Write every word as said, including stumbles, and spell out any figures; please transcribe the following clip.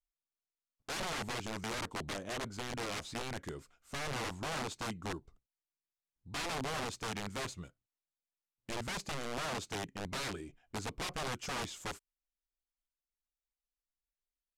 Audio version of the article by Alexander Ovsyannikov, founder of Real Estate Group. Bali Real Estate Investment. Investing in real estate in Bali is a popular choice for